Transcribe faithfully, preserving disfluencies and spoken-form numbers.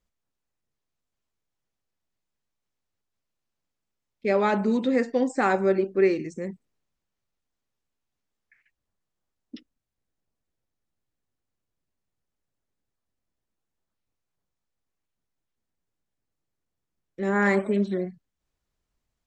Que é o adulto responsável ali por eles, né? Ah, entendi.